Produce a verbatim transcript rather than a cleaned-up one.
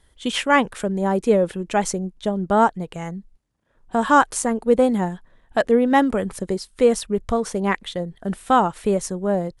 She shrank from the idea of addressing John Barton again. Her heart sank within her at the remembrance of his fierce repulsing action and far fiercer words.